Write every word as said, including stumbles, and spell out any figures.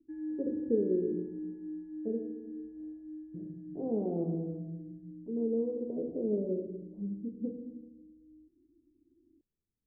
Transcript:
Porque, porque ah, no lo vuelvo a hacer.